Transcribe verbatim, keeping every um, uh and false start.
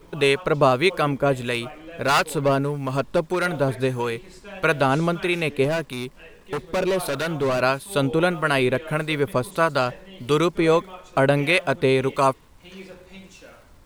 ਦੇ ਪ੍ਰਭਾਵੀ ਕੰਮਕਾਜ ਲਈ ਰਾਜ ਸਭਾ ਨੂੰ ਮਹੱਤਵਪੂਰਨ ਦੱਸਦੇ ਹੋਏ ਪ੍ਰਧਾਨ ਮੰਤਰੀ ਨੇ ਕਿਹਾ ਕਿ ਉੱਪਰਲੇ ਸਦਨ ਦੁਆਰਾ ਸੰਤੁਲਨ ਬਣਾਈ ਰੱਖਣ ਦੀ ਵਿਵਸਥਾ ਦਾ ਦੁਰਉਪਯੋਗ ਅੜੰਗੇ ਅਤੇ ਰੁਕਾਵਟਾਂ